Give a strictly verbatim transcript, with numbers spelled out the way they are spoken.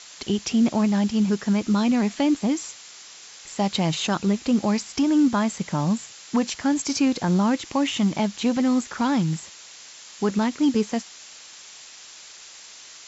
eighteen or nineteen who commit minor offenses, such as shoplifting or stealing bicycles, which constitute a large portion of juveniles' crimes, would likely be sus-